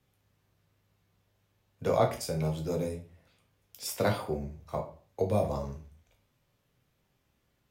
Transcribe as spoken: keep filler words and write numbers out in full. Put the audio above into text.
do akce navzdory strachům a obavám.